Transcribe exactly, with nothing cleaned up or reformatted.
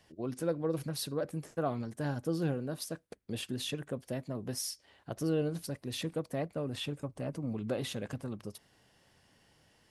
وقلت لك برضه في نفس الوقت، انت لو عملتها هتظهر نفسك مش للشركة بتاعتنا وبس، هتظهر نفسك للشركة بتاعتنا وللشركة بتاعتهم ولباقي الشركات اللي بتدفع.